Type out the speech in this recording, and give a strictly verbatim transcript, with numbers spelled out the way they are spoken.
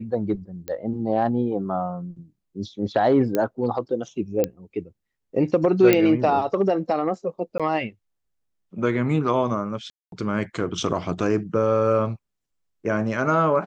جدا جدا، لان يعني ما مش مش عايز اكون احط نفسي في زنقه او كده. انت برضو ده يعني انت جميل أوي. اعتقد ان انت على نفس الخط معايا. ده جميل، اه انا عن نفسي كنت معاك بصراحة. طيب آه، يعني انا